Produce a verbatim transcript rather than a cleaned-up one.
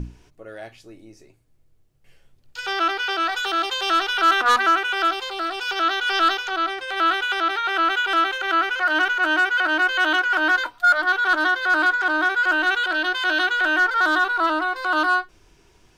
but are actually easy.